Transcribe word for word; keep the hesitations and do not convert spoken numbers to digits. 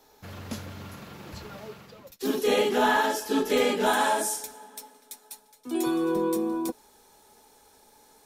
Tout est grâce, tout est grâce.